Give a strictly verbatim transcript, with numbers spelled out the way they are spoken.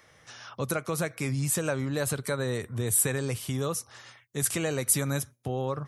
Otra cosa que dice la Biblia acerca de, de ser elegidos es que la elección es por